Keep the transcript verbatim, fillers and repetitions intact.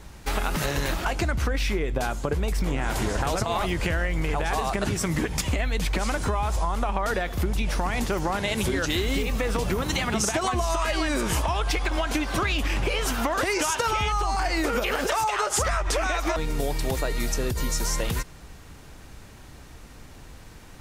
I can appreciate that, but it makes me happier. I don't want you carrying me. Hell's that hot. is going to be some good damage coming across onto Hardek. Fuji trying to run in Fuji. here. Gabe Vizzle doing the damage He's on the back line. Silence. Oh, chicken one, two, three. His verse He's got still canceled. Fuji with the oh, the snap trap. Going more towards that utility sustain.